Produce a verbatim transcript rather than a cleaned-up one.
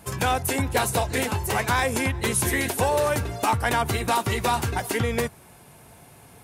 Nothing can stop me when I hit the street, boy. Back on a fever, fever, I'm feeling it.